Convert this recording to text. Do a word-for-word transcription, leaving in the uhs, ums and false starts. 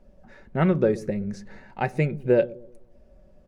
None of those things. I think that